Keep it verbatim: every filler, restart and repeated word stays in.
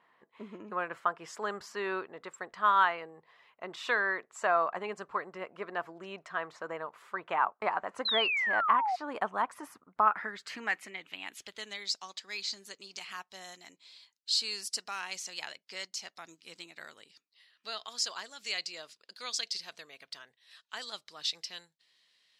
Mm-hmm. He wanted a funky slim suit and a different tie and, and shirt. So I think it's important to give enough lead time so they don't freak out. Yeah, that's a great tip. Actually, Alexis bought hers two months in advance, but then there's alterations that need to happen and shoes to buy. So yeah, a good tip on getting it early. Well, also, I love the idea of girls like to have their makeup done. I love Blushington.